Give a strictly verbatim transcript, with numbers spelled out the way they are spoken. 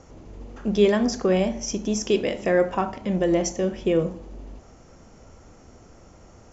Geylang Square Cityscape At Farrer Park and Balestier Hill